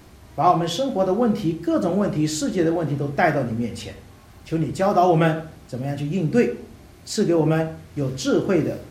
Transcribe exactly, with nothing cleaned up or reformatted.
把我们生活的问题、各种问题、世界的问题都带到你面前，求你教导我们怎么样去应对，赐给我们有智慧的